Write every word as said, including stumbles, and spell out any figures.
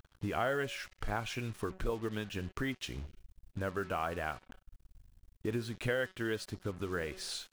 The Irish passion for pilgrimage and preaching never died out. It is a characteristic of the race.